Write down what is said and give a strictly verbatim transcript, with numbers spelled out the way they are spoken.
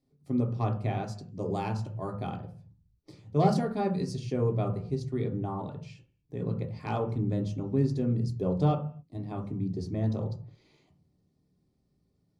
from the podcast The Last Archive. The Last Archive is a show about the history of knowledge. They look at how conventional wisdom is built up and how it can be dismantled.